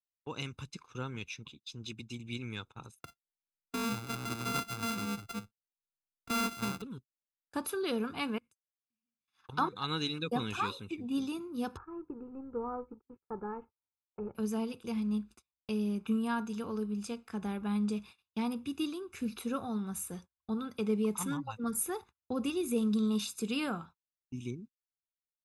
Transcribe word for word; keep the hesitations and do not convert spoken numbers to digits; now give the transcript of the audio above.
O empati kuramıyor çünkü ikinci bir dil bilmiyor fazla. Anladın mı? Katılıyorum, evet. Onun Ama ana dilinde yapay konuşuyorsun bir çünkü. dilin, yapay bir dilin doğal bir dil kadar e, özellikle hani e, dünya dili olabilecek kadar bence yani bir dilin kültürü olması, onun edebiyatının Ama bak olması o dili zenginleştiriyor. dilin